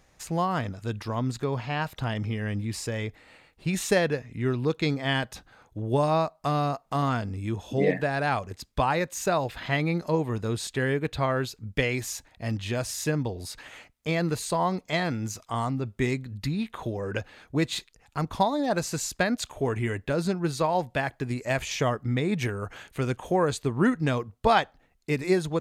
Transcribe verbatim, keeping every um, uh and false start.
line. The drums go halftime here, and you say, he said you're looking at wa-uh-un. You hold yeah. that out. It's by itself hanging over those stereo guitars, bass, and just cymbals. And the song ends on the big D chord, which I'm calling that a suspense chord here. It doesn't resolve back to the F sharp major for the chorus, the root note, but it is what